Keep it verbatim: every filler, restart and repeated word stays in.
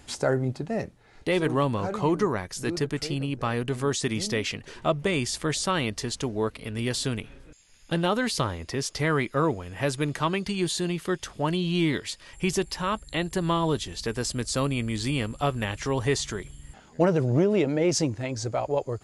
starving to death. David so Romo co-directs the Tipitini Biodiversity Station, a base for scientists to work in the Yasuni. Another scientist, Terry Irwin, has been coming to Yasuni for twenty years. He's a top entomologist at the Smithsonian Museum of Natural History. One of the really amazing things about what we're